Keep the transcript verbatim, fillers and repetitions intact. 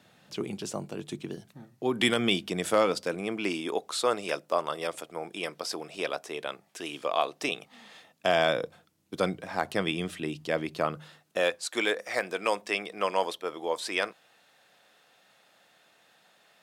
tror intressantare, tycker vi. Mm. Och dynamiken i föreställningen blir ju också en helt annan jämfört med om en person hela tiden driver allting. Eh, utan här kan vi inflika, vi kan, eh, skulle hända någonting, någon av oss behöver gå av scen.